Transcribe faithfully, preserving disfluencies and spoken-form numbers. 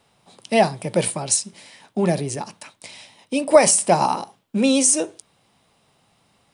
e anche per farsi una risata. In questa mise